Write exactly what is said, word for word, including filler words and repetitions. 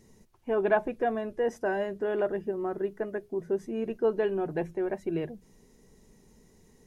Geográficamente está dentro de la región más rica en recursos hídricos del nordeste brasilero.